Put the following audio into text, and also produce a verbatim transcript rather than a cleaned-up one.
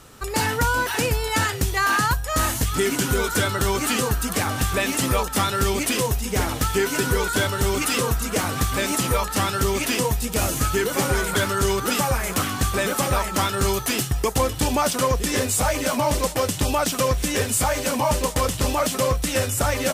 Give the girl tell me roti, plenty duck on roti. Give the girl tell me roti, plenty duck on roti. Give the girl tell me roti, plenty duck on roti. You put too much roti inside your mouth. You put too much roti inside your mouth. You put too much roti inside your